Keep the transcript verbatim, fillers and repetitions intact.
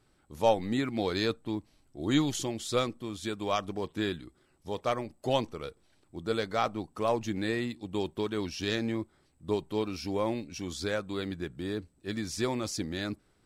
Valmir Moreto, Wilson Santos e Eduardo Botelho. Votaram contra o delegado Claudinei, o doutor Eugênio, doutor João José do M D B, Eliseu Nascimento,